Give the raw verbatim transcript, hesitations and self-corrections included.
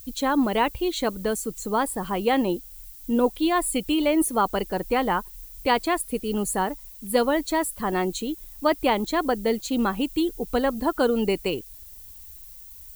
च्या मराठी शब्द सुचवा सहाय्याने नोकिया सिटीलेन्स वापरकर्त्याला त्याच्या स्थितीनुसार जवळच्या स्थानांची व त्यांच्याबद्दलची माहिती उपलब्ध करून देते.